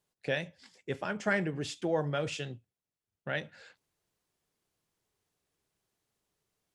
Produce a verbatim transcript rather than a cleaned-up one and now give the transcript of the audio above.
okay? If I'm trying to restore motion, right?